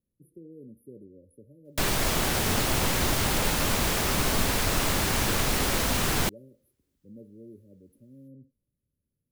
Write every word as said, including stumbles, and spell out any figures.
История на серия. They never really had the time.